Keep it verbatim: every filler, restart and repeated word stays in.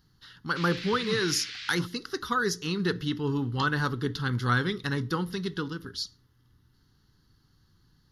My my point is, I think the car is aimed at people who want to have a good time driving, and I don't think it delivers.